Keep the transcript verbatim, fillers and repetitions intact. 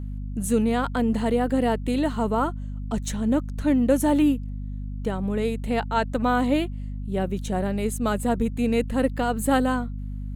जुन्या अंधाऱ्या घरातील हवा अचानक थंड झाली, त्यामुळे इथे आत्मा आहे या विचारानेच माझा भीतीने थरकाप झाला.